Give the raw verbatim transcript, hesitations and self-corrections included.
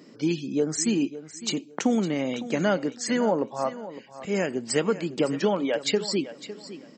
di yangsi chitune gana ge tseol pha pheya ge zebadi gamjol ya chepsi